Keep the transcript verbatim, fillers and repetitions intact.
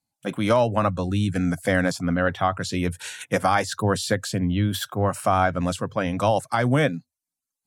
Like we all want to believe in the fairness and the meritocracy. If if I score six and you score five, unless we're playing golf, I win.